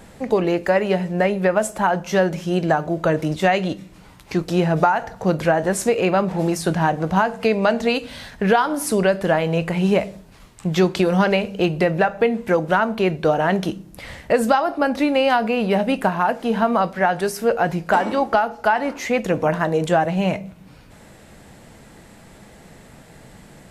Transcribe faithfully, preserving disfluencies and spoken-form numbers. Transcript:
को लेकर यह नई व्यवस्था जल्द ही लागू कर दी जाएगी, क्योंकि यह बात खुद राजस्व एवं भूमि सुधार विभाग के मंत्री राम सूरत राय ने कही है, जो कि उन्होंने एक डेवलपमेंट प्रोग्राम के दौरान की। इस बाबत मंत्री ने आगे यह भी कहा कि हम अब राजस्व अधिकारियों का कार्य क्षेत्र बढ़ाने जा रहे हैं।